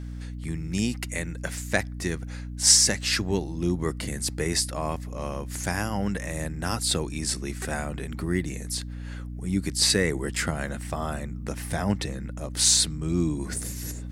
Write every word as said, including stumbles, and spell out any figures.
unique and effective sexual lubricants based off of found and not so easily found ingredients. Well, you could say we're trying to find the fountain of smooth